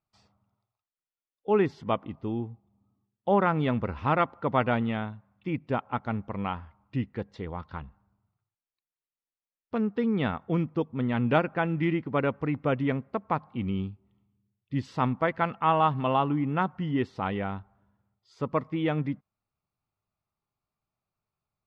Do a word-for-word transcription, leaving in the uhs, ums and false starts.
Oleh sebab itu, orang yang berharap kepadanya tidak akan pernah dikecewakan. Pentingnya untuk menyandarkan diri kepada pribadi yang tepat ini disampaikan Allah melalui Nabi Yesaya seperti yang di